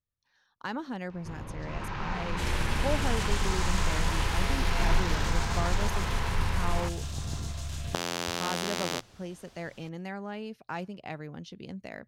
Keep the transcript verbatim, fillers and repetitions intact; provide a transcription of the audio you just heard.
I'm one hundred percent serious. I wholeheartedly believe in therapy. I think everyone, regardless of how positive of a place that they're in in their life, I think everyone should be in therapy.